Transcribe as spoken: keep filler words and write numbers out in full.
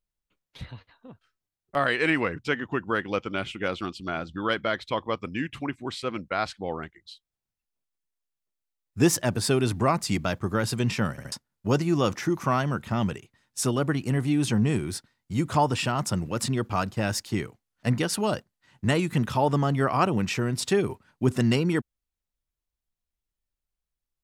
All right, anyway, take a quick break and let the national guys run some ads. Be right back to talk about the new twenty-four seven basketball rankings. This episode is brought to you by Progressive Insurance. Whether you love true crime or comedy, celebrity interviews or news, you call the shots on what's in your podcast queue. And guess what? Now you can call them on your auto insurance too with the Name Your